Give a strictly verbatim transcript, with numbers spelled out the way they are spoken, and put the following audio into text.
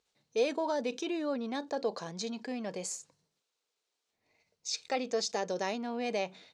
英語ができるようになったと感じにくいのです。しっかりとした土台の上で